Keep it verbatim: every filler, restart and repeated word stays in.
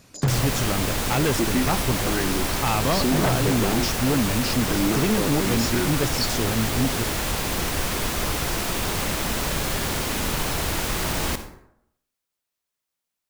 Es ist hierzulande alles den Bach runtergegangen, aber überall im Land spüren Menschen die dringend notwendige Investitionen in Brücken.